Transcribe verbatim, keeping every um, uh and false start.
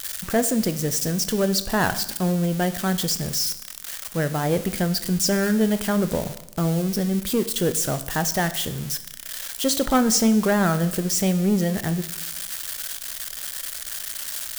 present existence to what is past only by consciousness, whereby it becomes concerned and accountable, owns and imputes to itself past actions, just upon the same ground and for the same reason as